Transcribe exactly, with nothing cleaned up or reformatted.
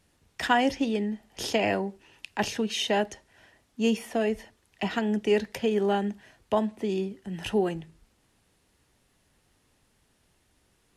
Caerhun, Llew, Arllwysiad, ieithoedd, ehangdir Ceulan, Bontddu yn Rhwyn.